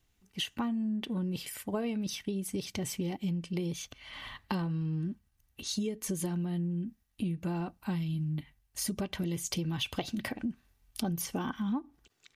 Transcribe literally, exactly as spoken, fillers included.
gespannt und ich freue mich riesig, dass wir endlich ähm, hier zusammen über ein super tolles Thema sprechen können. Und zwar